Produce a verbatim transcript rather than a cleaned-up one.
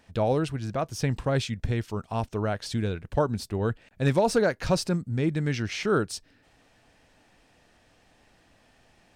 dollars, which is about the same price you'd pay for an off-the-rack suit at a department store. And they've also got custom made-to-measure shirts.